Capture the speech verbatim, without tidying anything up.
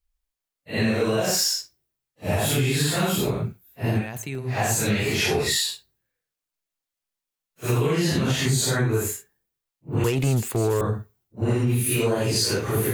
And nevertheless, that's where Jesus comes to him. And Matthew has to make a choice. The Lord isn't much concerned with waiting for when we feel like it's the perfect